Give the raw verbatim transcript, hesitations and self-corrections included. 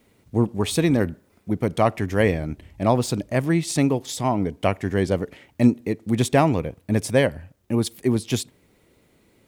we're we're sitting there. We put Doctor Dre in, and all of a sudden, every single song that Doctor Dre's ever, and it we just download it, and it's there. It was it was just